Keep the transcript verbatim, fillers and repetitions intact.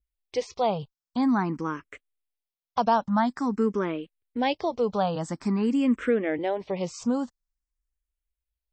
Display. Inline block. About Michael Bublé. Michael Bublé is a Canadian crooner known for his smooth,